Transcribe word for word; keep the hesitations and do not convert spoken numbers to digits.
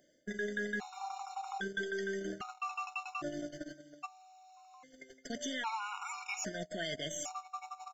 こちら、その声です。